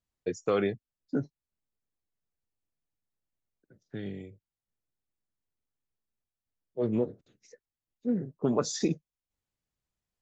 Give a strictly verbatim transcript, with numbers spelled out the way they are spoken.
la historia. Sí. Pues no. ¿Cómo así?